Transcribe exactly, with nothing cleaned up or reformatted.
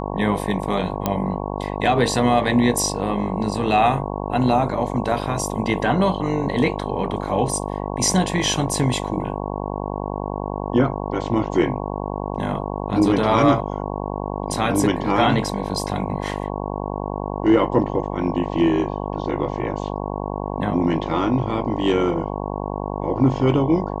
Ja, auf jeden Fall. Ähm, ja, aber ich sag mal, wenn du jetzt ähm, eine Solaranlage auf dem Dach hast und dir dann noch ein Elektroauto kaufst, ist natürlich schon ziemlich cool. Ja, das macht Sinn. Ja, also Momentan, da zahlst du gar momentan, nichts mehr fürs Tanken. ja, kommt drauf an, wie viel du selber fährst. Ja. Momentan haben wir auch eine Förderung.